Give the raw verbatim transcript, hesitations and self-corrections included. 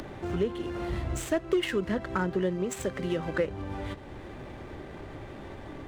फुले के सत्यशोधक आंदोलन में सक्रिय हो गए।